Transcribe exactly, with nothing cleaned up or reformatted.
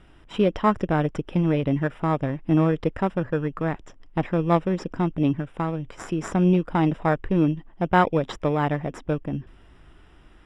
She had talked about it to Kinraid and her father in order to cover her regret at her lover's accompanying her father to see some new kind of harpoon about which the latter had spoken.